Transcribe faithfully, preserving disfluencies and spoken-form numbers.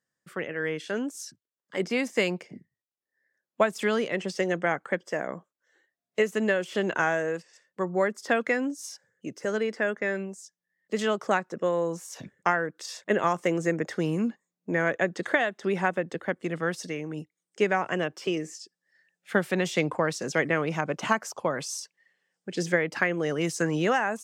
different iterations. I do think what's really interesting about crypto is the notion of rewards tokens, utility tokens, digital collectibles, art, and all things in between. You know, at Decrypt, we have a Decrypt University, and we give out N F Ts for finishing courses. Right now, we have a tax course, which is very timely, at least in the U S,